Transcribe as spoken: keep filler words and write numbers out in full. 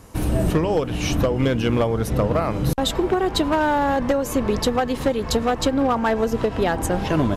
flori sau mergem la un restaurant. Aș cumpăra ceva deosebit, ceva diferit, ceva ce nu am mai văzut pe piață. Ce anume?